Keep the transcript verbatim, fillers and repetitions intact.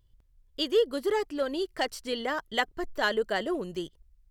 ఇది గుజరాత్లోని కచ్ జిల్లా లఖ్పత్ తాలూకాలో ఉంది.